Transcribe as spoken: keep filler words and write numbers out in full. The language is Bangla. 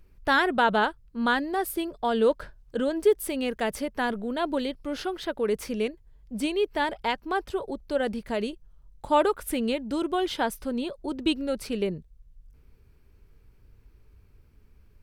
তাঁর বাবা, মান্না সিং অলখ রঞ্জিত সিংয়ের কাছে তাঁর গুণাবলীর প্রশংসা করেছিলেন, যিনি তাঁর একমাত্র উত্তরাধিকারী খড়ক সিংয়ের দুর্বল স্বাস্থ্য নিয়ে উদ্বিগ্ন ছিলেন।